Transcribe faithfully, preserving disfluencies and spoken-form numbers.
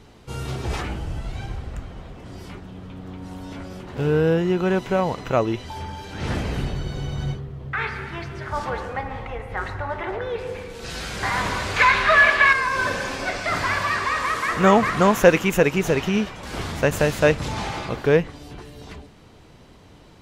Uh, e agora é para onde? Para ali. Acho que estes robôs de manutenção estão a dormir. Não, não, sai daqui, sai daqui, sai daqui. Sai, sai, sai. Ok.